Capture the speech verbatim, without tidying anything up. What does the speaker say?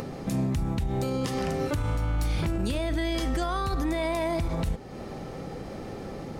Niewygodne.